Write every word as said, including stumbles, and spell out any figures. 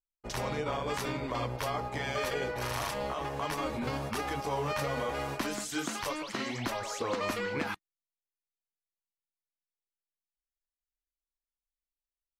Twenty dollars in my pocket. I'm, I'm hunting, looking for a come up. This is fucking awesome.